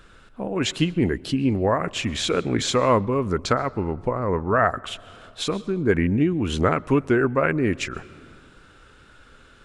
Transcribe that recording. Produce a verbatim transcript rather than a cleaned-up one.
Always keeping a keen watch, he suddenly saw above the top of a pile of rocks something that he knew was not put there by nature.